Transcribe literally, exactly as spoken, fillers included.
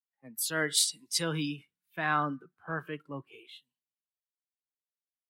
and searched until he found the perfect location.